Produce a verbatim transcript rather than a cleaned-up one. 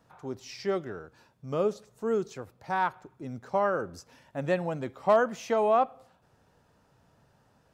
with sugar. Most fruits are packed in carbs. And then when the carbs show up,